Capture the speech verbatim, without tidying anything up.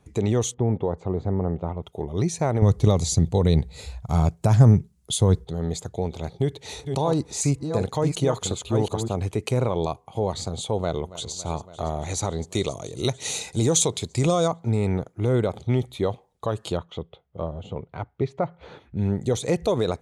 Sitten jos tuntuu, että se oli semmoinen, mitä haluat kuulla lisää, niin voit tilata sen podin äh, tähän soittimen, mistä kuuntelet nyt. Tai sitten kaikki jaksot julkaistaan heti kerralla H S N-sovelluksessa äh, Hesarin tilaajille. Eli jos olet jo tilaaja, niin löydät nyt jo kaikki jaksot äh, sun appista. Mm, jos et ole vielä